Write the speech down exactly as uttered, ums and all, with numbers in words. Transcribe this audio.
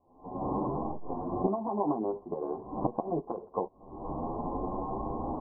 When I have all my notes together, I finally start sculpting.